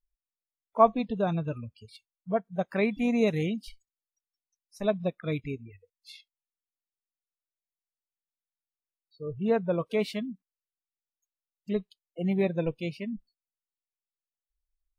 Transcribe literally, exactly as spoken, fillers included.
copy to the another location. But the criteria range, select the criteria range. So here the location, click anywhere the location,